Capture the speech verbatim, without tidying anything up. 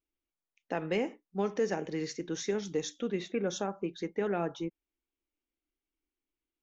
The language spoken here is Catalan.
També moltes altres institucions d'estudis filosòfics i teològics.